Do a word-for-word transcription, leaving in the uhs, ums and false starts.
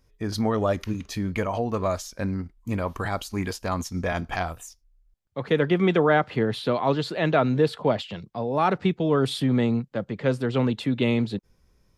is more likely to get a hold of us and, you know, perhaps lead us down some bad paths. Okay, they're giving me the wrap here, so I'll just end on this question. A lot of people are assuming that because there's only two games,